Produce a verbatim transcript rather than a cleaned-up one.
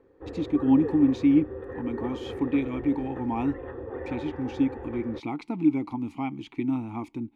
Klassiske grunde, kunne man sige, og man kan også fundere et øjeblik over, hvor meget klassisk musik og hvilken slags der ville være kommet frem, hvis kvinder havde haft den